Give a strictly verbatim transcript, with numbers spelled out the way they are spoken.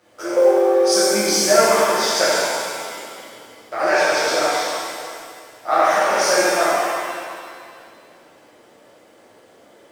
ستين سنه وما حدش اكتشف. علاش ما اكتشفش؟ على خاطر سيدنا